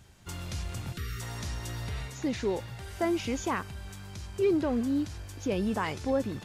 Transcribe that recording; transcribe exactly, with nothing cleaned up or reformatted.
次数三十下。运动一：简易版波比。